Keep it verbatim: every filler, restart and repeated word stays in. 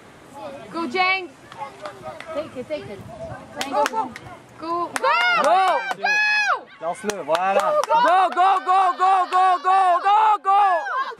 Go, James. Take it, take it. Go, go. Go, go. Go. Go. Lance-le, voilà. Go, go, go, go, go, go, go, go.